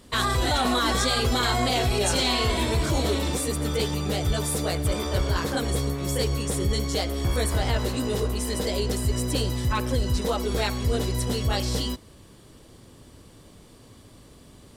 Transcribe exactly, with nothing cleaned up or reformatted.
Love my Jane, my Mary Jane. You were cool with me since the day we met. No sweat to hit the block. Come and scoop you, say peace and then jet. Friends forever, you've been with me since the age of sixteen. I cleaned you up and wrapped you in between white sheets.